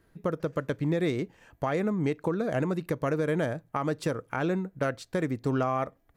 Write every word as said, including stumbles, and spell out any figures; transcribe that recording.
படுத்தப்பட்ட பின்னரே பயணம் மேற்கொள்ள அனுமதிக்கப்படுவர் என அமைச்சர் அலன் டட்ச் தெரிவித்துள்ளார்.